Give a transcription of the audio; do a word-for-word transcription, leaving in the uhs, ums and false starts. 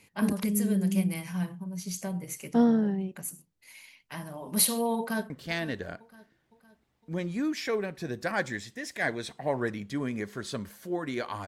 あの、う鉄分の件ん。で、はい、お話ししたんですけど、はい。なんかその、あの、無償化、Canada, when you showed up to the Dodgers, this guy was already doing it for some forty